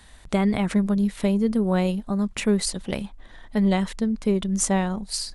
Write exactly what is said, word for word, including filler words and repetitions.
Then everybody faded away unobtrusively and left them to themselves.